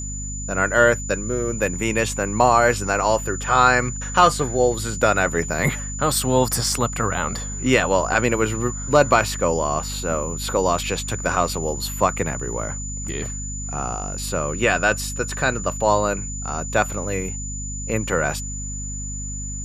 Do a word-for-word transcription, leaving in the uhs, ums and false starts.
then on Earth, then Moon, then Venus, then Mars, and then all through time. House of Wolves has done everything. House of Wolves has slipped around. Yeah, well, I mean, it was re- led by Skolas, so Skolas just took the House of Wolves fucking everywhere. Yeah. Uh, so, yeah, that's that's kind of the Fallen. Uh, definitely interesting.